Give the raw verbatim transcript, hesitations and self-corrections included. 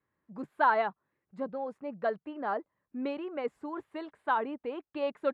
ਗੁੱਸਾ ਆਇਆ ਜਦੋਂ ਉਸਨੇ ਗ਼ਲਤੀ ਨਾਲ ਮੇਰੀ ਮੈਸੂਰ ਸਿਲਕ ਸਾੜ੍ਹੀ 'ਤੇ ਕੇਕ ਸੁੱਟ